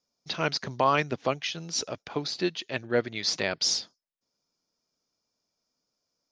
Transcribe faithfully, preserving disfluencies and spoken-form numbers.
Sometimes combine the functions of postage and revenue stamps.